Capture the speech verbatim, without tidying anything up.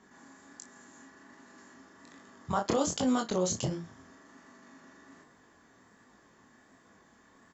матроскин матроскин